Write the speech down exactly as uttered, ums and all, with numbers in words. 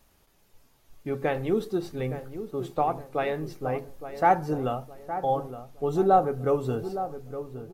You can use this link to start clients like Chatzilla on Mozilla web browsers.